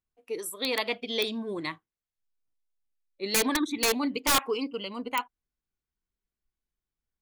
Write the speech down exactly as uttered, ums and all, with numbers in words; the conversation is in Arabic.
صغيرة قد الليمونة. الليمونة مش الليمون بتاعكم انتوا، الليمون بتاعكم